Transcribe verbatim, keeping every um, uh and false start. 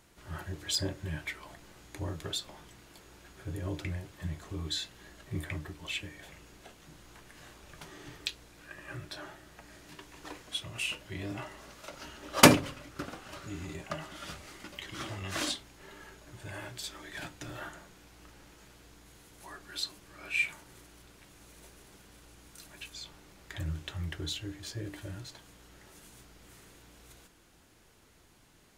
one hundred percent natural boar bristle for the ultimate in a close and comfortable shave. And so I'll show you the, the uh, components of that. So we got the boar bristle brush, which is kind of a tongue twister if you say it fast.